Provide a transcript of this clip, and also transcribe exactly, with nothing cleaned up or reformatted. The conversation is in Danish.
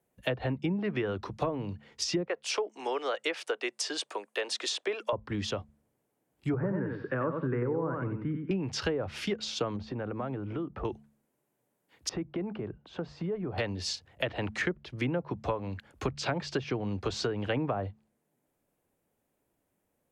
at han indleverede kuponen cirka to måneder efter det tidspunkt, Danske Spil oplyser. Johannes er også lavere end de en komma treogfirs, som signalementet lød på. Til gengæld så siger Johannes, at han købte vinderkuponen på tankstationen på Sædding Ringvej.